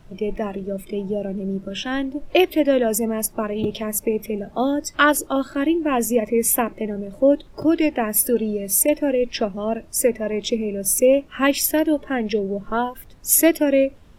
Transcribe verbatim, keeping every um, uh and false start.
دریافت یا را نمی باشند، ابتدا لازم است برای کسب اطلاعات از آخرین وضعیت ثبت نام خود کد دستوری ستاره چهار ستاره چهل و سه هشتصد و پنجاه و هفت ستاره